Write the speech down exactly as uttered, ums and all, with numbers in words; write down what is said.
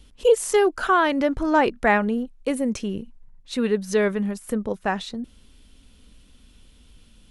"He's so kind and polite, Brownie, isn't he?" she would observe in her simple fashion.